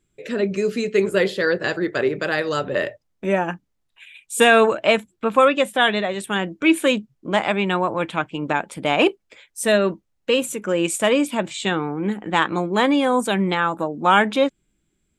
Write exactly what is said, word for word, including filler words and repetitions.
kind of goofy things I share with everybody, but I love it. Yeah. So if before we get started, I just want to briefly let everyone know what we're talking about today. So basically, studies have shown that millennials are now the largest